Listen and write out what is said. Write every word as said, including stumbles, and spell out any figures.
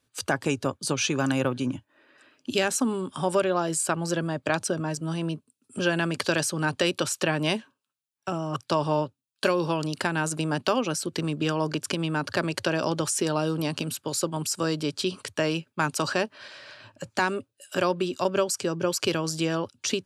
v takejto zošívanej rodine? Ja som hovorila aj, samozrejme, aj pracujem aj s mnohými ženami, ktoré sú na tejto strane toho trojuholníka, nazvime to, že sú tými biologickými matkami, ktoré odosielajú nejakým spôsobom svoje deti k tej macoche. Tam robí obrovský, obrovský rozdiel, či